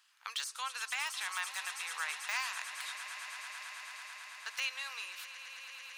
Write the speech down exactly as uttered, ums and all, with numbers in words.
I'm just going to the bathroom. I'm going to be right back. But they knew me